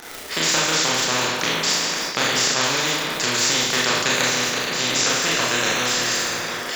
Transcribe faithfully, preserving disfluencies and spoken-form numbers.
His father was one of these, but is unwilling to see the doctor as he is afraid of the diagnosis.